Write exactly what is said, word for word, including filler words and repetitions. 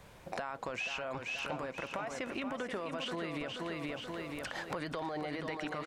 також боєприпасів, і будуть важливі, важливі повідомлення від декількох